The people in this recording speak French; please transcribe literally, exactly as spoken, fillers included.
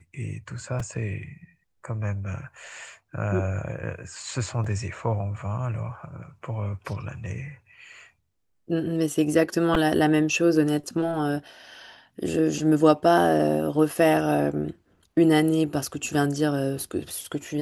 Et tout ça, c'est quand même, heu Mmh. heu, ce sont des efforts en vain alors, heu, pour, heu, pour l'année. Mmh mh, mais c'est exactement la la même chose honnêtement, heu, je je me vois pas, heu, refaire, hem, une année parce que tu viens de dire, heu, ce que ce que tu viens